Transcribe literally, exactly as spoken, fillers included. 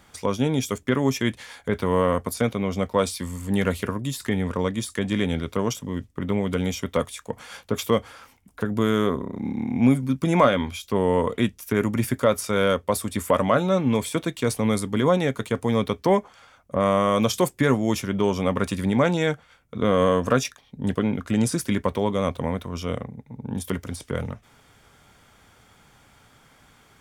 осложнений, что в первую очередь этого пациента нужно класть в нейрохирургическое, неврологическое отделение для того, чтобы придумывать дальнейшую тактику. Так что как бы мы понимаем, что эта рубрификация, по сути, формальна, но все-таки основное заболевание, как я понял, это то, на что в первую очередь должен обратить внимание врач, клиницист или патологоанатом. Это уже не столь принципиально.